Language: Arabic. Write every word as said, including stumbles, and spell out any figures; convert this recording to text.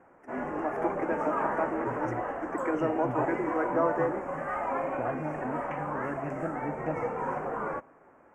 مفتوح كده الفتحه بتاعت الماسك كذا المطوه كده ورجعه تاني. جدا جدا